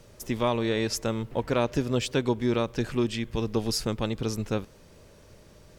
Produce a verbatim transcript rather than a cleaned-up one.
festiwalu. Ja jestem o kreatywność tego biura, tych ludzi pod dowództwem pani prezydent Ewy.